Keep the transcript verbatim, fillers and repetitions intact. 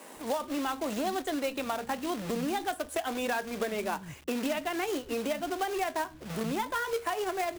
वो अपनी माँ को यह वचन दे के मारा था कि वो दुनिया का सबसे अमीर आदमी बनेगा, इंडिया का नहीं। इंडिया का तो बन गया था, दुनिया कहाँ दिखाई हमें।